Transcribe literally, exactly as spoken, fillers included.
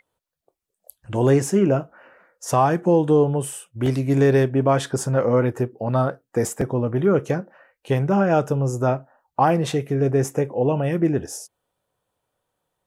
Dolayısıyla sahip olduğumuz bilgileri bir başkasına öğretip ona destek olabiliyorken kendi hayatımızda aynı şekilde destek olamayabiliriz.